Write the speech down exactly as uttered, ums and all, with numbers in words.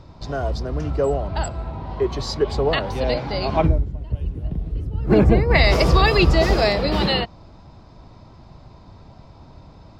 nerves, and then when you go on, oh. it just slips away. Absolutely. Yeah. I, I don't it's why we do it. It's why we do it. We want to.